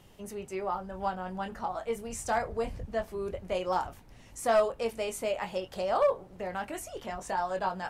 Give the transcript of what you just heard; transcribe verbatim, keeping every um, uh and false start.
things we do on the one-on-one call is we start with the food they love. So if they say, I hate kale, they're not going to see kale salad on that